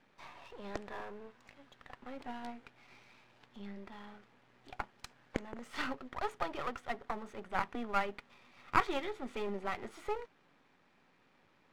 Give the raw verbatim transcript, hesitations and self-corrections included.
And, um, just got my bag, and, uh, yeah. And then this, this blanket looks like almost exactly like, actually it is the same design, it's the same